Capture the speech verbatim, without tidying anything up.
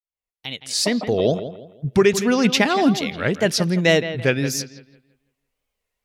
And it's simple, but it's really challenging, right? That's something that that is